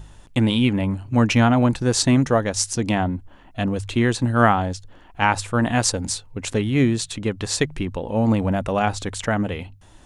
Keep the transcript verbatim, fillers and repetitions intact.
In the evening, Morgiana went to the same druggists again, and with tears in her eyes, asked for an essence which they used to give to sick people only when at the last extremity.